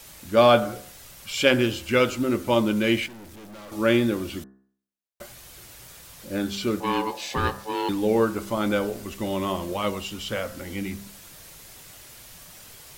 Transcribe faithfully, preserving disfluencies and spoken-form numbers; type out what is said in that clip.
God sent his judgment upon the nation. It did not rain. There was a and so did the Lord to find out what was going on. Why was this happening? And he